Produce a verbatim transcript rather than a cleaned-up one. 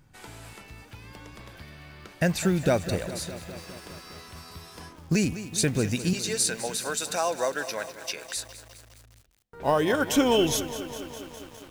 and through dovetails. Lee, simply the easiest and most versatile router jointing jigs. Are your tools